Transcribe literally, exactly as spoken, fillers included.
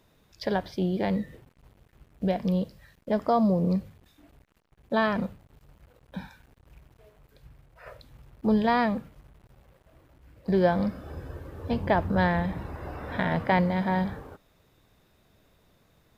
สลับสีกันแบบนี้แล้วก็หมุนล่างหมุนล่างเหลืองให้กลับมาหากันนะคะ